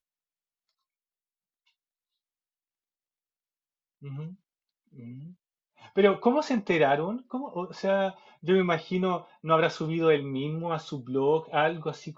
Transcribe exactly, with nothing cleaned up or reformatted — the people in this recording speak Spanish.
Ujú, ujú. Pero, ¿cómo se enteraron? ¿Cómo? O sea, yo me imagino, no habrá subido él mismo a su blog, algo así